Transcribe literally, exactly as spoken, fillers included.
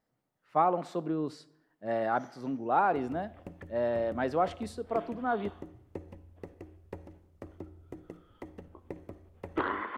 falam sobre os é, hábitos angulares, né? É, mas eu acho que isso é para tudo na vida.